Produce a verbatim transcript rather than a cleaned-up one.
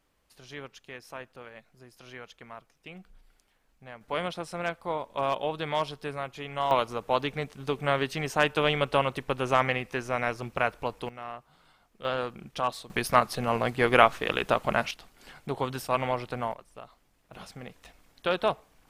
istraživačke sajtove za istraživački marketing. Nemam pojma šta sam rekao, ovde možete znači novac da podignete, dok na većini sajtova imate ono tipa da zamenite za ne znam pretplatu na časopis Nacionalna geografija ili tako nešto. Dok ovde stvarno možete novac da razmenite. To je to.